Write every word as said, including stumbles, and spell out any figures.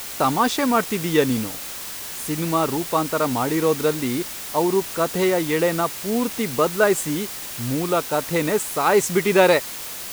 ತಮಾಷೆ ಮಾಡ್ತಿದೀಯ ನೀನು. ಸಿನಿಮಾ ರೂಪಾಂತರ ಮಾಡಿರೋದ್ರಲ್ಲಿ ಅವ್ರು ಕಥೆಯ ಎಳೆನ ಪೂರ್ತಿ ಬದ್ಲಾಯ್ಸಿ ಮೂಲ ಕಥೆನೇ ಸಾಯಿಸ್ಬಿಟಿದಾರೆ.